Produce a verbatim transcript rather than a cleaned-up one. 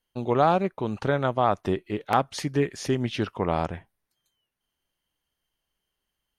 Angolare con tre navate e abside semicircolare.